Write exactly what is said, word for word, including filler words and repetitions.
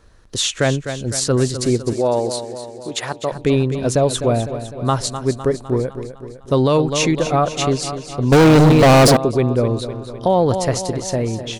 The strength and solidity of the walls, which had not been, as elsewhere, masked with brickwork, the low Tudor arches, the mullioned bars of the windows, all attested its age.